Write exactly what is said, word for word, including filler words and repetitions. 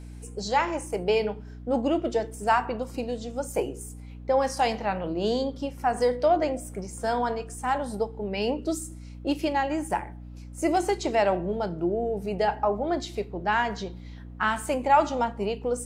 já receberam no grupo de WhatsApp do filho de vocês. Então é só entrar no link, fazer toda a inscrição, anexar os documentos e finalizar. Se você tiver alguma dúvida, alguma dificuldade, a central de matrículas